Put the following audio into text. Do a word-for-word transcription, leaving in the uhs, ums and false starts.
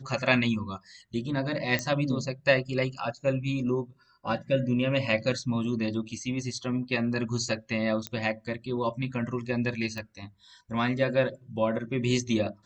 खतरा नहीं होगा। लेकिन अगर ऐसा भी तो हो हम्म, सकता है कि लाइक आजकल भी लोग, आजकल दुनिया में हैकर्स मौजूद है जो किसी भी सिस्टम के अंदर घुस सकते हैं या उसको हैक करके वो अपने कंट्रोल के अंदर ले सकते हैं। तो मान लीजिए अगर बॉर्डर पे भेज दिया